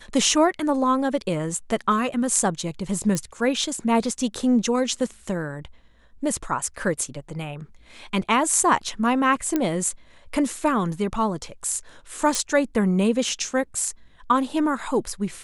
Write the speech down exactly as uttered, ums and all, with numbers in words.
The short and the long of it is that I am a subject of His Most Gracious Majesty King George the Third. Miss Pross curtsied at the name. And as such, my maxim is, confound their politics, frustrate their knavish tricks. On him our hopes we